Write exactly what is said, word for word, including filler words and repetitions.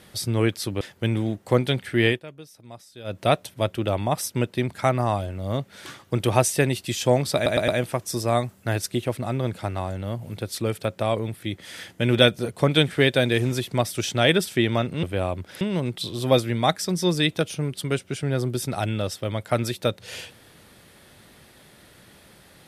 das neu zu be- Wenn du Content Creator bist, machst du ja das, was du da machst mit dem Kanal, ne? Und du hast ja nicht die Chance, einfach zu sagen, na, jetzt gehe ich auf einen anderen Kanal, ne? Und jetzt läuft das da irgendwie. Wenn du da Content Creator in der Hinsicht machst, du schneidest für jemanden, bewerben. Und sowas wie Max und so sehe ich das schon zum Beispiel schon wieder so ein bisschen anders, weil man kann sich das